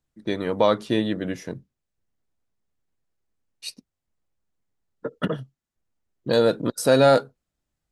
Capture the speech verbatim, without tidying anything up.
deniyor. Bakiye gibi düşün. İşte, evet mesela